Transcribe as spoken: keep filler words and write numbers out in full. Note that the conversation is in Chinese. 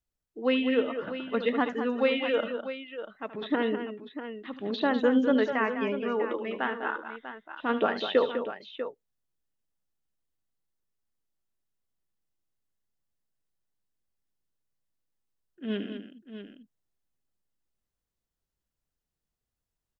微热，我觉得它只是微热，微热，它不算，不算，它不算真正的夏天，因为我都没办法穿短袖，短袖。嗯嗯嗯。